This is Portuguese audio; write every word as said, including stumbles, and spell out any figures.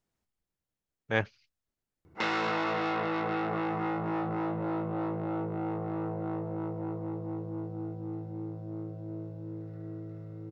né?